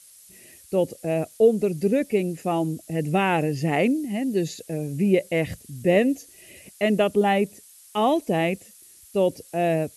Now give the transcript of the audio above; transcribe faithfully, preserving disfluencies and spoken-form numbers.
tot uh, onderdrukking van het ware zijn, hè, dus uh, wie je echt bent. En dat leidt altijd tot uh,